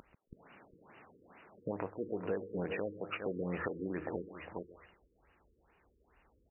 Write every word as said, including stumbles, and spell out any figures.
Он посыпал дать на участок, чтобы не ходили круг.